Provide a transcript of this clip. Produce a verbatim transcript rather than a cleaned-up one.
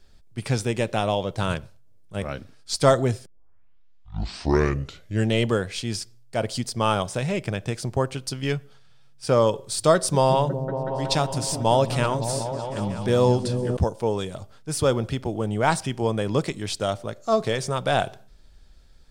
because they get that all the time. Like right. start with your friend, your neighbor. She's got a cute smile. Say, hey, can I take some portraits of you? So start small, reach out to small accounts and build your portfolio. This way, when people, when you ask people and they look at your stuff, like, oh, okay, it's not bad.